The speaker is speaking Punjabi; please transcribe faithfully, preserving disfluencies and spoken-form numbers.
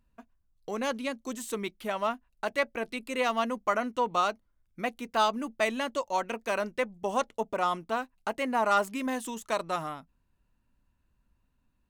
ਉਨ੍ਹਾਂ ਦੀਆਂ ਕੁੱਝ ਸਮੀਖਿਆਵਾਂ ਅਤੇ ਪ੍ਰਤੀਕ੍ਰਿਆਵਾਂ ਨੂੰ ਪੜ੍ਹਨ ਤੋਂ ਬਾਅਦ, ਮੈਂ ਕਿਤਾਬ ਨੂੰ ਪਹਿਲਾਂ ਤੋਂ ਆਰਡਰ ਕਰਨ 'ਤੇ ਬਹੁਤ ਉਪਰਾਮਤਾ ਅਤੇ ਨਾਰਾਜ਼ਗੀ ਮਹਿਸੂਸ ਕਰਦਾ ਹਾਂ।